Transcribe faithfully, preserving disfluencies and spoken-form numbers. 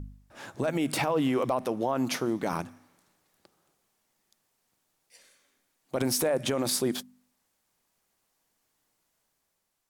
Let me tell you about the one true God. But instead, Jonah sleeps.